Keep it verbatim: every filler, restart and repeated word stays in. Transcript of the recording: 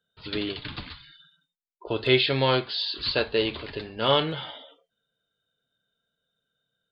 three quotation marks, set the equal to none.